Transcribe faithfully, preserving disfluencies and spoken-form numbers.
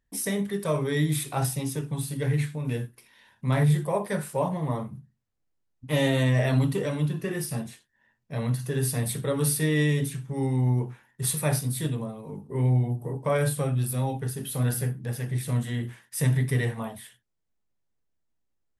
Sempre talvez a ciência consiga responder. Mas de qualquer forma, mano, é, é muito, é muito interessante. É muito interessante. Para você, tipo, isso faz sentido, mano? Ou, qual é a sua visão ou percepção dessa, dessa questão de sempre querer mais?